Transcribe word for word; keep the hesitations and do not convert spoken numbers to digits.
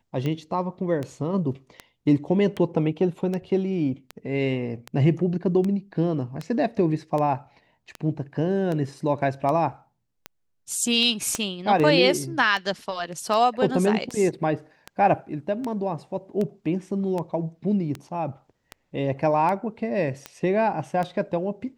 A gente estava conversando, ele comentou também que ele foi naquele, é, na República Dominicana. Mas você deve ter ouvido falar de Punta Cana, esses locais pra lá. Sim, sim. Não Cara, conheço ele, nada fora, só eu Buenos também não Aires. conheço, mas, cara, ele até me mandou umas fotos, ou pensa num local bonito, sabe? É aquela água que é, chega, você acha que é até uma